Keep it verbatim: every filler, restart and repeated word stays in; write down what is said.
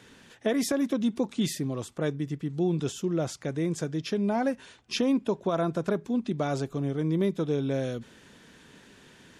È risalito di pochissimo lo spread B T P Bund sulla scadenza decennale, centoquarantatré punti base con il rendimento del